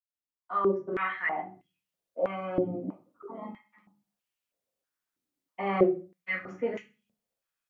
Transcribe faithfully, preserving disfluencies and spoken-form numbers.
اه بصراحة يعني آه، آه، بصي